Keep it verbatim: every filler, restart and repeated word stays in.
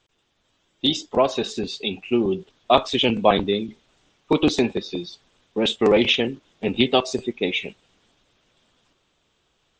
These processes include oxygen binding, photosynthesis, respiration, and detoxification.